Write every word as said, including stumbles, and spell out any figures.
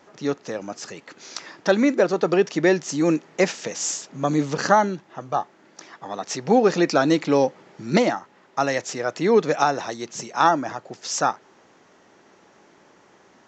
יותר מצחיק. תלמיד בארצות הברית קיבל ציון אפס במבחן הבא, אבל הציבור החליט להעניק לו מאה על היצירתיות ועל היציאה מהקופסה.